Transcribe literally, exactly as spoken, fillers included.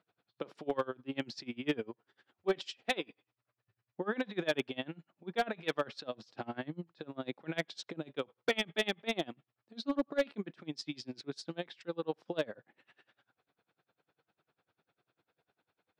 but for the M C U, which, hey, we're going to do that again. We got to give ourselves time to, like, we're not just going to go bam, bam, bam. There's a little break in between seasons with some extra little flair.